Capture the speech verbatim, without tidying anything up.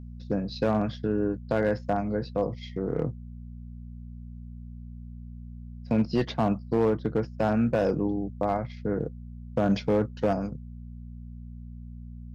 选项是大概三个小时，从机场坐这个三百路巴士转车转